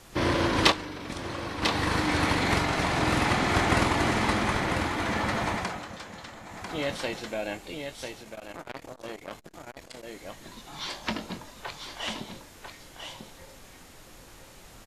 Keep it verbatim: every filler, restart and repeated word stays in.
Yeah, I'd say it's about empty. Yeah, I'd say it's about empty. Right, well, there you go. Alright, well, there you go.